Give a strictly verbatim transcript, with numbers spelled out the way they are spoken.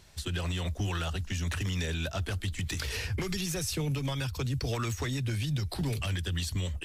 Ce dernier encourt la réclusion criminelle à perpétuité. Mobilisation demain mercredi pour le foyer de vie de Coulon. Un établissement